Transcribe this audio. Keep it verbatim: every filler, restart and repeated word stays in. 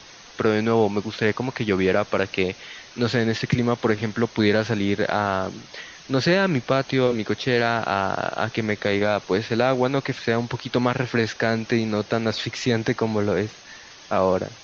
pero de nuevo me gustaría como que lloviera para que, no sé, en este clima, por ejemplo, pudiera salir a, no sé, a mi patio, a mi cochera, a, a que me caiga pues el agua, ¿no? Que sea un poquito más refrescante y no tan asfixiante como lo es ahora.